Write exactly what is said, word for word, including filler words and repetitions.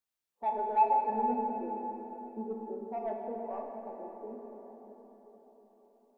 S'arreglava com un estudiant i dispensava el seu cor a aquell temps.